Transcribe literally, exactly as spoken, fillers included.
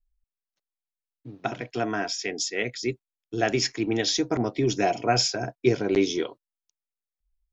Va reclamar sense èxit la discriminació per motius de raça i religió.